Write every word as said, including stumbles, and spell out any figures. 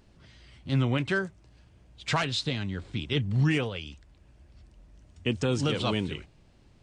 in the winter, try to stay on your feet. It really It does get windy.